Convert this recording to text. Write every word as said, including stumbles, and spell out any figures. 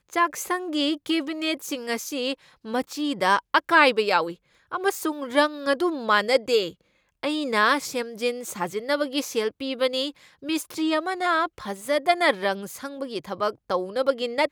ꯆꯥꯛꯁꯪꯒꯤ ꯀꯦꯕꯤꯅꯦꯠꯁꯤꯡ ꯑꯁꯤ ꯃꯆꯤꯗ ꯑꯀꯥꯏꯕ ꯌꯥꯎꯢ ꯑꯃꯁꯨꯡ ꯔꯪ ꯑꯗꯨ ꯃꯥꯟꯅꯗꯦ꯫ ꯑꯩꯅ ꯁꯦꯝꯖꯤꯟ ꯁꯥꯖꯤꯟꯅꯕꯒꯤ ꯁꯦꯜ ꯄꯤꯕꯅꯤ, ꯃꯤꯁꯇ꯭ꯔꯤ ꯑꯃꯅ ꯐꯖꯗꯅ ꯔꯪ ꯁꯪꯕꯒꯤ ꯊꯕꯛ ꯇꯧꯅꯕꯒꯤ ꯅꯠꯇꯦ!